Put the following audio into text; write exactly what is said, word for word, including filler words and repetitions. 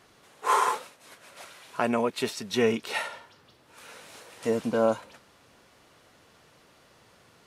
Whew. I know it's just a Jake, and uh,